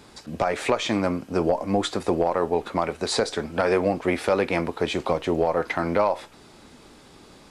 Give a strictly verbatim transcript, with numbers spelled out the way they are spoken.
By flushing them, the most of the water will come out of the cistern. Now they won't refill again because you've got your water turned off.